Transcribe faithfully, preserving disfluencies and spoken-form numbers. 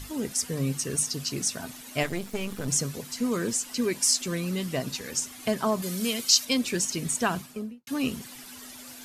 full experiences to choose from. Everything from simple tours to extreme adventures, and all the niche, interesting stuff in between.